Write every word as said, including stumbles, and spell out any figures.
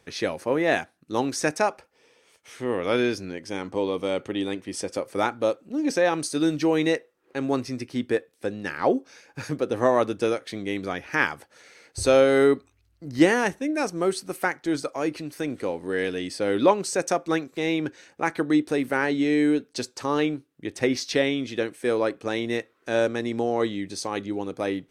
A shelf. Oh yeah. Long setup. Sure, that is an example of a pretty lengthy setup for that, but like I say, I'm still enjoying it and wanting to keep it for now, but there are other deduction games I have. So yeah, I think that's most of the factors that I can think of, really. So long setup length game, lack of replay value, just time, your taste change, you don't feel like playing it um, anymore, you decide you want to play